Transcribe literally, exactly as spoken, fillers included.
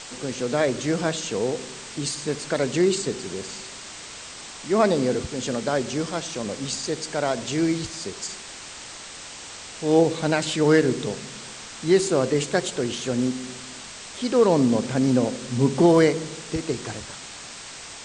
福音書だいじゅうはち章いっ節からじゅういち節です。ヨハネによる福音書のだいじゅうはち章のいっ節からじゅういち節。こう話し終えると、イエスは弟子たちと一緒にキドロンの谷の向こうへ出て行かれた。